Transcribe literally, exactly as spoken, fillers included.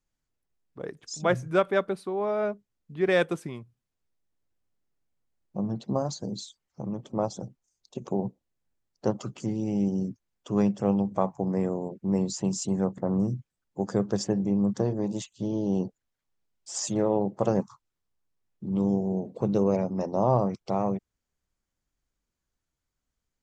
Vai, tipo, vai se Sim, desafiar a pessoa direto, assim. é muito massa isso. É muito massa. Tipo, tanto que tu entrou num papo meio, meio sensível pra mim, porque eu percebi muitas vezes que se eu, por exemplo, no, quando eu era menor e tal,